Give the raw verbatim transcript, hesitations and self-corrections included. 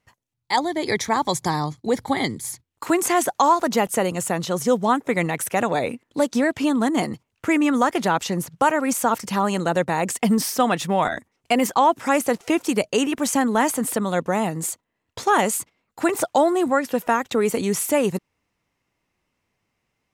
Elevate your travel style with Quince. Quince has all the jet-setting essentials you'll want for your next getaway, like European linen, premium luggage options, buttery soft Italian leather bags, and so much more. And is all priced at fifty to eighty percent less than similar brands. Plus, Quince only works with factories that use safe